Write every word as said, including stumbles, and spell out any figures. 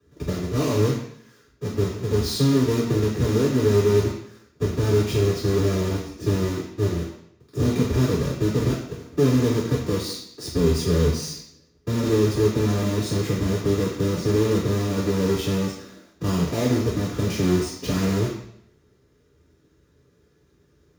No, but the, if it's served up and become regulated, the better chance we have to, you know, to be competitive. Be competitive. You know, in the crypto space race, India's working on new central bank liquidity, working on regulations. Um, all these different countries, China,